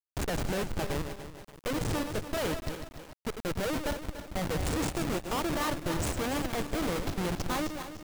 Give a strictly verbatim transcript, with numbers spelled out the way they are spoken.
says Notepad. Insert the plate, hit the raise up, and the system will automatically scan and image the entire